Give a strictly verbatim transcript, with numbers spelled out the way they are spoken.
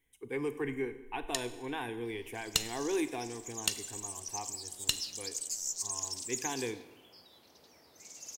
But they look pretty good. I thought, well, not really a trap game. I really thought North Carolina could come out on top in this one, but um, they kind of